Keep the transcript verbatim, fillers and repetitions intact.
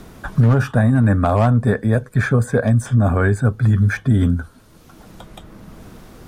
Nur steinerne Mauern der Erdgeschosse einzelner Häuser blieben stehen.